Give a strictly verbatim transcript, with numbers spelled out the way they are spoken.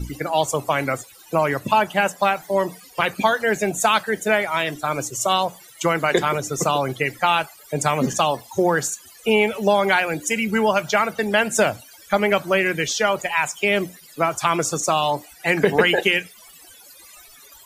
You can also find us on all your podcast platforms. My partners in soccer today, I am Thomas Hasal, joined by Thomas Hasal in Cape Cod, and Thomas Hasal, of course, in Long Island City. We will have Jonathan Mensah coming up later this show to ask him about Thomas Hasal and break it